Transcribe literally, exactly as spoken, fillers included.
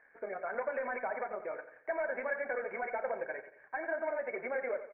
तुम्ही आता लोकल डेमालिका अजिबात नव्हती आवडत, त्यामुळे आता झी मराठी ठरवलं झी मालिका आता बंद करायची. आणि मित्रांनो तुम्हाला माहिती आहे की झी मराठीवर